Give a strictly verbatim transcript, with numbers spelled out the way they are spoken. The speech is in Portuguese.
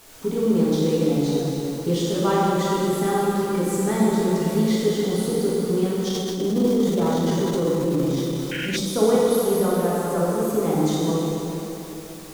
Por elementos da Igreja, este trabalho de investigação implica semanas de entrevistas, consulta de documentos e muitas viagens por todo o país. Isto só é possível graças aos assinantes do